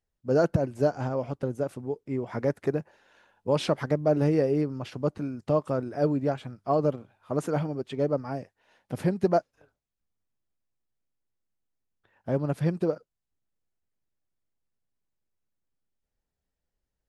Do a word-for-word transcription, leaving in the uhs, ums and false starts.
بدات الزقها واحط الزق في بقي وحاجات كده، واشرب حاجات بقى اللي هي ايه، مشروبات الطاقه القوي دي، عشان اقدر خلاص القهوه ما بقتش جايبه معايا. ففهمت بقى. ايوه، ما انا فهمت بقى.